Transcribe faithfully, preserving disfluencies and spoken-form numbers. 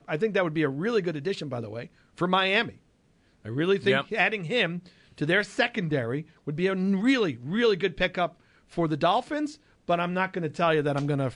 I think that would be a really good addition, by the way, for Miami. I really think yep. adding him to their secondary would be a really, really good pickup for the Dolphins, but I'm not going to tell you that I'm going to